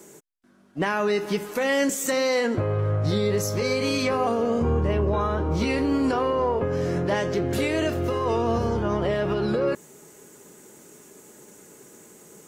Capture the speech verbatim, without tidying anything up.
Now if your friends send you this video, they want you to know that you're beautiful. Don't ever look